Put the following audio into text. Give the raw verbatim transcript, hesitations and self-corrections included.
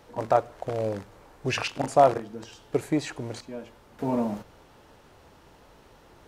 contacto com os responsáveis das superfícies comerciais que foram